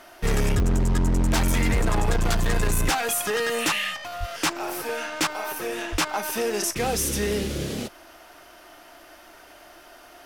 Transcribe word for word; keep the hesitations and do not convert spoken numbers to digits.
Backseat in the whip, I feel disgusted. I feel, I feel, I feel disgusted.